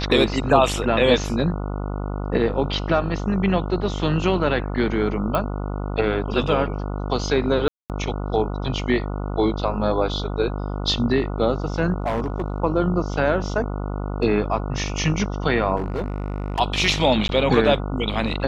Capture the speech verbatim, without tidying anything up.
Evet, iddiası. Kitlenmesinin, evet. E, o kitlenmesinin bir noktada sonucu olarak görüyorum ben. E, tabii artık kupa sayıları çok korkunç bir boyut almaya başladı. Şimdi Galatasaray'ın Avrupa kupalarını da sayarsak e, altmış üçüncü kupayı aldı. altmış üç mü olmuş? Ben o kadar ee, bilmiyordum. Hani